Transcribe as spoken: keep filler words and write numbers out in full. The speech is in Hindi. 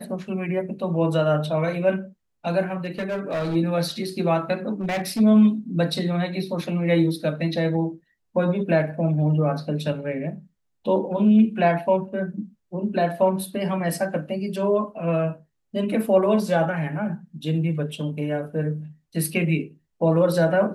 सोशल मीडिया पे तो बहुत ज्यादा अच्छा होगा। इवन अगर हम देखें, अगर यूनिवर्सिटीज की बात करें तो मैक्सिमम बच्चे जो है कि सोशल मीडिया यूज करते हैं, चाहे वो कोई भी प्लेटफॉर्म हो जो आजकल चल रहे हैं। तो उन प्लेटफॉर्म पे उन प्लेटफॉर्म्स पे हम ऐसा करते हैं कि जो अ, जिनके फॉलोअर्स ज्यादा है ना, जिन भी बच्चों के या फिर जिसके भी फॉलोअर्स ज्यादा है,